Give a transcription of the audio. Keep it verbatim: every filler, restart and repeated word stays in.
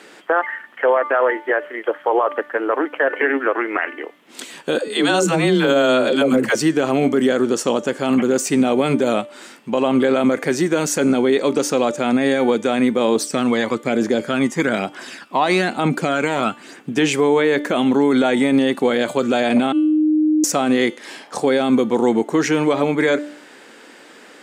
کەوا داوای زیاتری دەسەڵات دەکەن لە ڕووی کارژێری و لە ڕووی مالیەوە. ئێمە ئازانین لە مەرکەزیدا هەموو بڕیار و دەسەڵاتەکان بەدەستی ناوەندە، بەڵام لێلا مەرکەزیدا سەرنەوەی ئەو دەسەڵاتانەیە و دانی باوەستان و یاخود پارێزگاکانی ترە. ئایا ئەم کارە دژ بەوەیە کە ئەمڕۆ لایەنێک و یاخود لایەنان سانێک خۆیان بە بڕۆ بکوژن و هەموو بڕیار